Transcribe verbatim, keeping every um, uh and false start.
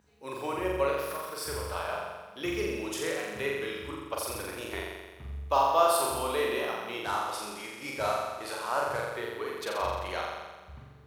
उन्होंने बड़े फ़ख्र से बताया, लेकिन मुझे अंडे बिल्कुल पसंद नहीं हैं। पापा सबोले ने अपनी नापसंदीदगी का इजहार करते हुए जवाब दिया।